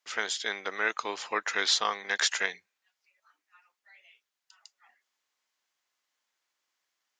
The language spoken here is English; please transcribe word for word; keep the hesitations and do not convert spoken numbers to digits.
referenced in the Miracle Fortress song Next Train.